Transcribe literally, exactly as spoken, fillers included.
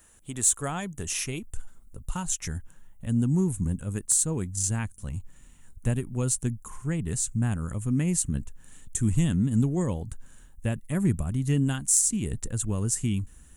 He described the shape, the posture, and the movement of it so exactly that it was the greatest matter of amazement to him in the world that everybody did not see it as well as he.